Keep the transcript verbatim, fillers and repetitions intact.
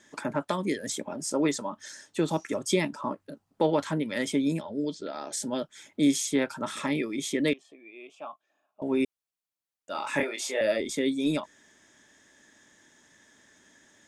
看它当地人喜欢吃，为什么？就是说比较健康，包括它里面的一些营养物质啊，什么一些可能含有一些类似于像维的，还有一些一些营养。